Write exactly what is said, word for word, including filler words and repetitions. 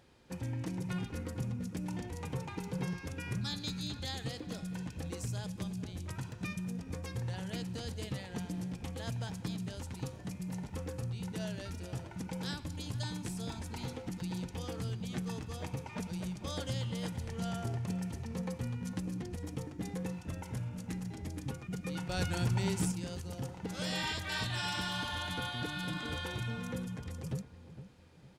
Managing Director, Lisa Company. Director General, Laba Industry. The Director, African Sons ní òyìnbó ronú gbogbo, òyìnbó rẹ̀ lè kúrò. Ìbàdàn Mèsì ọgọ́.